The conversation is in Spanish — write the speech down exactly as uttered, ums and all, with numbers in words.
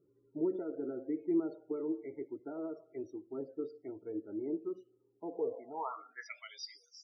Muchas de las víctimas fueron ejecutadas en supuestos enfrentamientos o continúan desaparecidas.